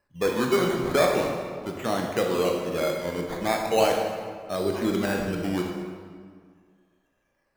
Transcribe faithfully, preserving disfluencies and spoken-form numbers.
But you're doing some stuff to try and cover up for that, and it's not quite uh, what you would imagine to be